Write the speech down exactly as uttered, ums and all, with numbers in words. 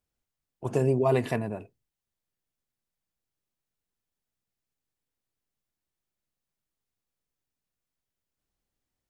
¿Usted da igual en general?